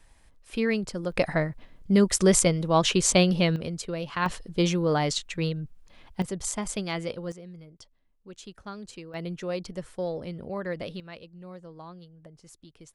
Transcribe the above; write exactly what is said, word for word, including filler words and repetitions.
Fearing to look at her, Nooks listened while she sang him into a half-visualized dream, as obsessing as it was imminent, which he clung to and enjoyed to the full in order that he might ignore the longing than to speak his